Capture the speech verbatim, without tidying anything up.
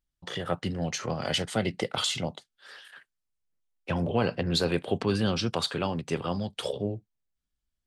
très rapidement, tu vois. À chaque fois, elle était archi lente. Et en gros, elle, elle nous avait proposé un jeu parce que là, on était vraiment trop.